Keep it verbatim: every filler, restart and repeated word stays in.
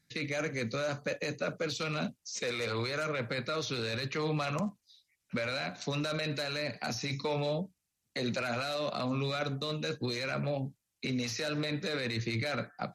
que todas estas personas se les hubiera respetado sus derechos humanos, ¿verdad?, fundamentales, así como el traslado a un lugar donde pudiéramos inicialmente verificar,